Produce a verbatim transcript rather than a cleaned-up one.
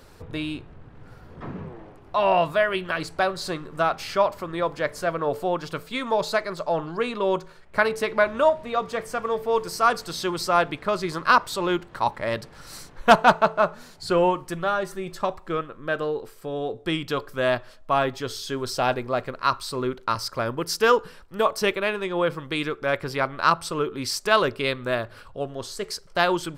The... Oh, very nice bouncing that shot from the Object seven oh four. Just a few more seconds on reload. Can he take him out? Nope, the Object seven oh four decides to suicide because he's an absolute cockhead. So, denies the Top Gun medal for B-Duck there by just suiciding like an absolute ass clown. But still, not taking anything away from B-Duck there because he had an absolutely stellar game there. Almost six thousand